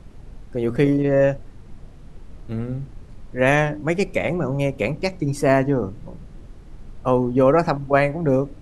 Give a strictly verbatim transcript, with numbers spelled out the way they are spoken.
Còn nhiều khi uh, ừ, ra mấy cái cảng mà ông nghe cảng Cát Tiên Sa chưa? Ừ, vô đó tham quan cũng được.